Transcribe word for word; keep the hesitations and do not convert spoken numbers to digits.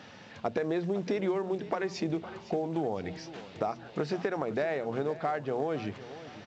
até mesmo o interior muito parecido com o do Onix, tá? Para vocês terem uma ideia, o Renault Kardian hoje